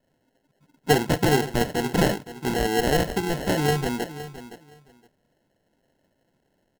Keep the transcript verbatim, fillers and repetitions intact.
Central, inaugurada hace unos años donde